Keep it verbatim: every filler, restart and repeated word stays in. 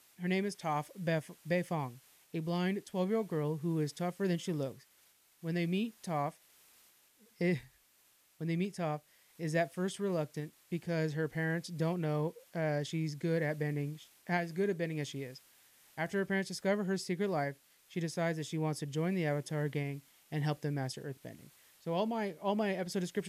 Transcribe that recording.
Her name is Toph Beifong, a blind twelve-year-old girl who is tougher than she looks. When they meet Toph, it, when they meet Toph, is at first reluctant because her parents don't know uh, she's good at bending, as good at bending as she is. After her parents discover her secret life, she decides that she wants to join the Avatar gang and help them master earthbending. So all my all my episode descriptions